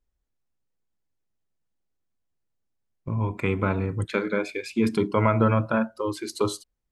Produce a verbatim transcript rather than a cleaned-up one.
Ok, vale, muchas gracias. Y estoy tomando nota de todos estos